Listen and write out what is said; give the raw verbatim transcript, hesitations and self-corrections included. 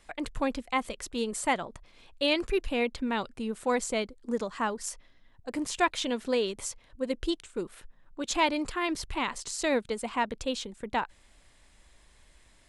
and point of ethics being settled, Anne prepared to mount the aforesaid little house, a construction of laths with a peaked roof, which had in times past served as a habitation for ducks.